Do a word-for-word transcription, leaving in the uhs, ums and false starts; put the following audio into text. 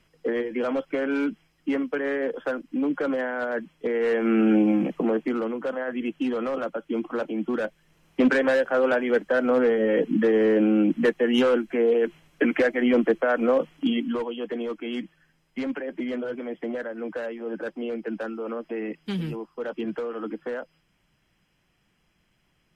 eh, digamos que él siempre, o sea, nunca me ha, eh, ¿cómo decirlo? Nunca me ha dirigido, ¿no?, la pasión por la pintura. Siempre me ha dejado la libertad, ¿no?, de, de, de ser yo el que, el que ha querido empezar, ¿no? Y luego yo he tenido que ir siempre pidiéndole que me enseñara. Nunca ha ido detrás mío intentando, ¿no?, que, uh-huh. que yo fuera pintor o lo que sea.